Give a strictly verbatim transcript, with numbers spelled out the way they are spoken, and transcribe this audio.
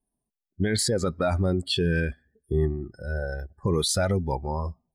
مرسی ازت بهمن که این پروسه رو با ما